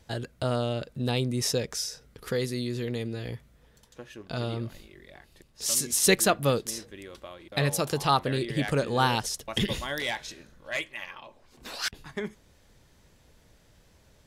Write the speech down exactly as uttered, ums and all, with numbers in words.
at uh ninety-six. Crazy username there. Special video um, I react to. S six upvotes. Video about you. And oh, it's at the top, and he, he put it last. Let's put my reaction right now.